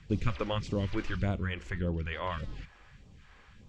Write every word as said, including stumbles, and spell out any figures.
cut the monster off with your Batarang to figure out where they are.